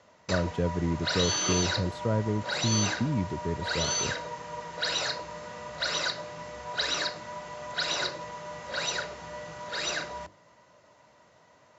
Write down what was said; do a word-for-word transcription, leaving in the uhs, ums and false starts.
longevity, the growth game, and striving to be the greatest rapper.